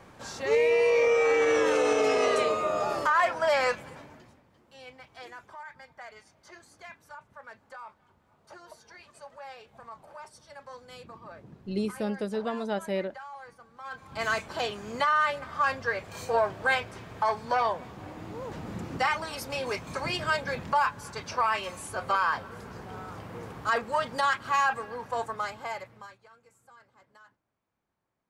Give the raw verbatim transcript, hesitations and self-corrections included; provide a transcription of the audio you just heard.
Shame. I live in an apartment that is two steps up from a dump, two streets away from a questionable neighborhood. Listo, entonces vamos a hacer. And I pay nine hundred for rent alone. That leaves me with three hundred bucks to try and survive. I would not have a roof over my head if my youngest son had not